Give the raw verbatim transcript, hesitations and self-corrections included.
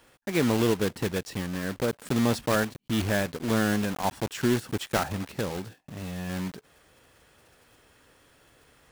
I gave him a little bit of tidbits here and there, but for the most part, he had learned an awful truth which got him killed, and